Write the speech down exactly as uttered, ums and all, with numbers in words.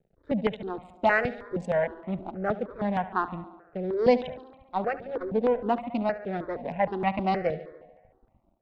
traditional Spanish dessert with melted caramel topping. Delicious. I went to a little Mexican restaurant that had been recommended